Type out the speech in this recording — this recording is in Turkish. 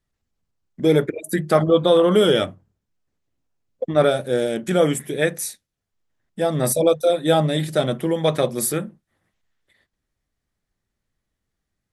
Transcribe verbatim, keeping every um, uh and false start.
Böyle plastik tablolar oluyor ya. Onlara e, pilav üstü et, yanına salata, yanına iki tane tulumba tatlısı.